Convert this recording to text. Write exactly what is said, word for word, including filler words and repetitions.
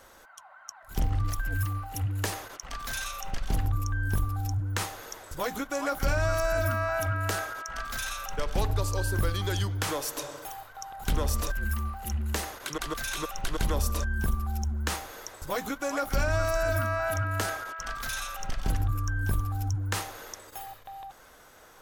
zwei Drittel F M, der Podcast aus dem Berliner Jugendknast. Knast. Kn kn kn Knast. zwei Drittel F M.